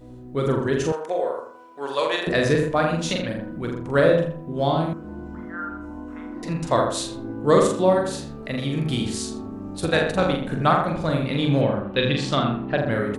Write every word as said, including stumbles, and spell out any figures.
whether rich or poor, were loaded as if by enchantment with bread, wine, and tarts, roast larks, and even geese, so that Tubby could not complain any more that his son had married